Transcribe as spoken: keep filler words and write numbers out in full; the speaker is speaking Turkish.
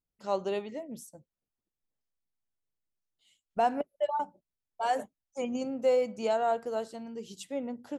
Kaldırabilir misin? Ben mesela ben senin de diğer arkadaşlarının da hiçbirinin